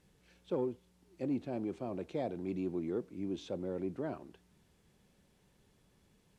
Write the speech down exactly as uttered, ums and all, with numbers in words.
So anytime you found a cat in medieval Europe, he was summarily drowned.